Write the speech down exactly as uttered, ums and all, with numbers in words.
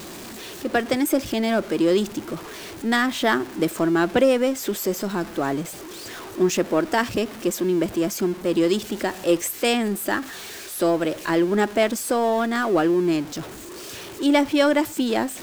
que pertenece al género periodístico. Narra de forma breve sucesos actuales. Un reportaje, que es una investigación periodística extensa sobre alguna persona o algún hecho. Y las biografías,